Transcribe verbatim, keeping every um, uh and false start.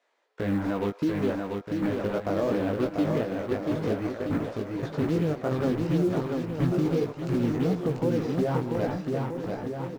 Prende una bottiglia, una bottiglia, mette la parola nella bottiglia e questo scrivere la parola di Dio vuol dire che il mio cuore si apre, si apre.